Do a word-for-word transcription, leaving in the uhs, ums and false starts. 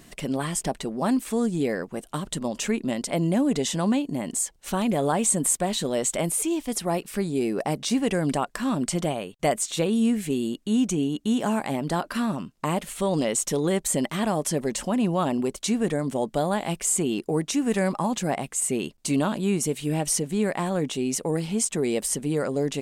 can last up to one full year with optimal treatment and no additional maintenance. Find a licensed specialist and see if it's right for you at Juvederm dot com today. That's J U V E D E R M dot com. Add fullness to lips in adults over twenty-one with Juvederm Volbella X C or Juvederm Ultra X C. Do not use if you have severe allergies or a history of severe allergic